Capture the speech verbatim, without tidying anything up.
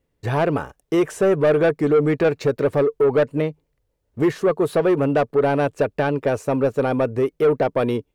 झारमा एक सय वर्ग किलोमिटर क्षेत्रफल ओगट्ने विश्वको सबैभन्दा पुराना चट्टानका संरचनामध्ये एउटा पनि